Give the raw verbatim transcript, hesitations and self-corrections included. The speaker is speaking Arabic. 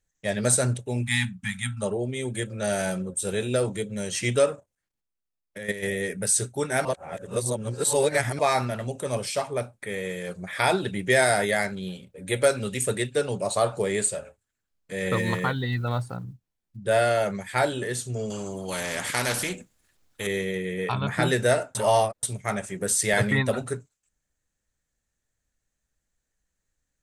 يعني مثلا تكون جايب جبنه رومي وجبنه موتزاريلا وجبنه شيدر. آه، بس تكون اهم منظم نظام وجه. طبعا انا ممكن ارشح لك آه، محل بيبيع يعني جبن نظيفه جدا وباسعار كويسه. طب آه، محل ايه ده مثلا؟ ده محل اسمه آه، حنفي. آه، حنفي. المحل ده اه اسمه حنفي، بس ده يعني فين انت ده؟ ممكن.